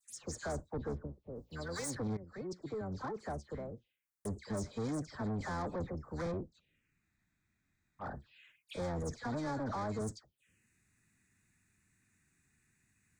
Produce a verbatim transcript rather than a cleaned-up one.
to start your business page. Now, the reason we agreed to be on podcast today is because he is coming out with a great art, and it's coming out in August.